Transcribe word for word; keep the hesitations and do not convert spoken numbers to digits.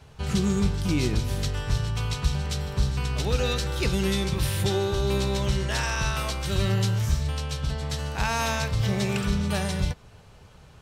Could give, I would have given it before now, 'cause I came back.